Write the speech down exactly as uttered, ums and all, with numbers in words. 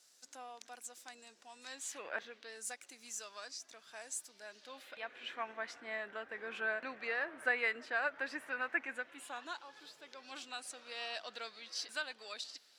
To bardzo fajny pomysł, żeby zaktywizować trochę studentów. Ja przyszłam właśnie dlatego, że lubię zajęcia, też jestem na takie zapisana, a oprócz tego można sobie odrobić zaległości.